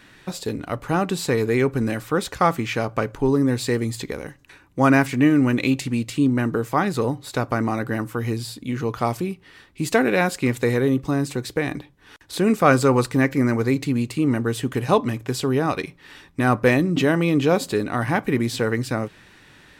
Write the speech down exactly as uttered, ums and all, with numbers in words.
Austin are proud to say they opened their first coffee shop by pooling their savings together. One afternoon when A T B team member Faisal stopped by Monogram for his usual coffee, he started asking if they had any plans to expand. Soon Faisal was connecting them with A T B team members who could help make this a reality. Now Ben, Jeremy, and Justin are happy to be serving some of